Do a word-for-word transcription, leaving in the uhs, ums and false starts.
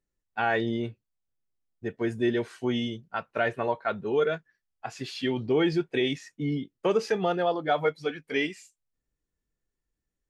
Aí, depois dele, eu fui atrás na locadora, assisti o dois e o três, e toda semana eu alugava o episódio três